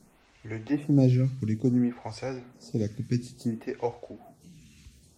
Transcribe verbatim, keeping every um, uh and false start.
Le défi majeur pour l'économie française, c'est la compétitivité hors coût.